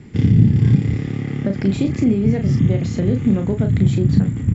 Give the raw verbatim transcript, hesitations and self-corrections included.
подключить телевизор сбер салют не могу подключиться